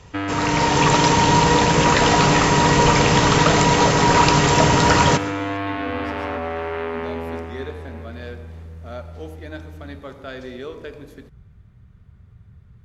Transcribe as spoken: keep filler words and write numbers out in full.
Verdedigen wanneer uh, of enige van die partye die hele tyd moet